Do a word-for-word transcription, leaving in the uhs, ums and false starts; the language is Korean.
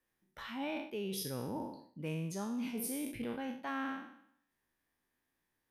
팔 대일수록 냉정해질 필요가 있다.